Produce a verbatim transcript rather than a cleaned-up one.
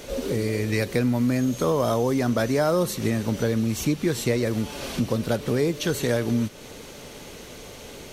eh, de aquel momento a hoy han variado, si tiene que comprar el municipio, si hay algún un contrato hecho, si hay algún